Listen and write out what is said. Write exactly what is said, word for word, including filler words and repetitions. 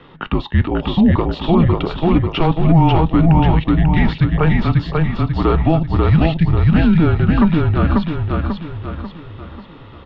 Das geht auch so ganz toll mit der Tastatur, wenn du die richtige Gestik einsetzt, einsetzt oder ein Wort oder die richtige Bilder in den Kopf.